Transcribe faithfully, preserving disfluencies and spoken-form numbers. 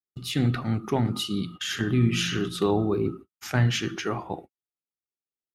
敬腾撞击，史律始则为藩士之后。